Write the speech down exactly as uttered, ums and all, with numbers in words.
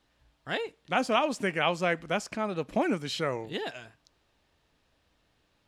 Right? That's what I was thinking. I was like, but that's kind of the point of the show. Yeah.